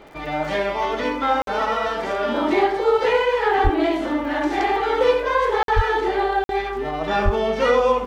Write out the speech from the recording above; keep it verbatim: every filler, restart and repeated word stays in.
Bonjour.